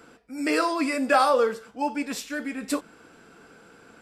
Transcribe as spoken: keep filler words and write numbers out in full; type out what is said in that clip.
million dollars will be distributed to